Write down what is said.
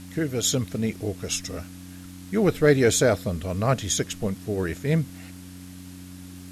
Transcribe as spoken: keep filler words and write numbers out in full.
Couva Symphony Orchestra. You're with Radio Southland on ninety-six point four F M